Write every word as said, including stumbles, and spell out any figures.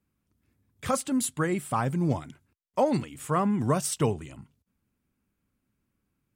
Custom Spray five in one. Only from Rust-Oleum.